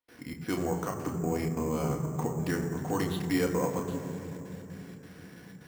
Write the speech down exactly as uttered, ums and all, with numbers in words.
you feel more comfortable, you know, uh, record- doing recording studio up.